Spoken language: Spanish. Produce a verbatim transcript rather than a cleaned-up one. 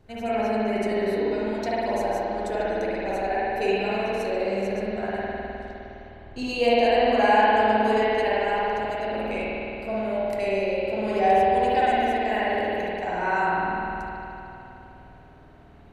La información, de hecho, yo supe muchas cosas, mucho antes de que pasara, que iban a suceder en esa semana. Y esta temporada no me pude enterar nada justamente porque como que, como ya es únicamente ese canal el que está